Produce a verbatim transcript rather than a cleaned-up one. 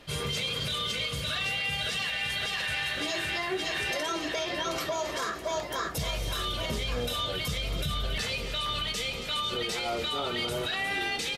That's how it's done, man.